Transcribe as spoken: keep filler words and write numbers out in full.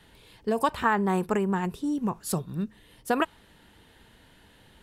แล้วก็ทานในปริมาณที่เหมาะสมสำหรับ